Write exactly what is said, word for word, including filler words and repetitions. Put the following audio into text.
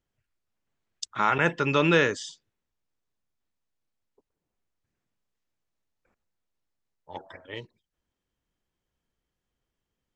Ah, neta, ¿en dónde es? Ok.